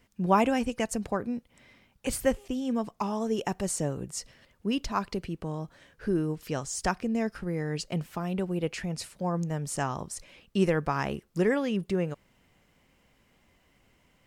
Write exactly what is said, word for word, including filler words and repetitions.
Why do I think that's important? It's the theme of all the episodes. We talk to people who feel stuck in their careers and find a way to transform themselves, either by literally doing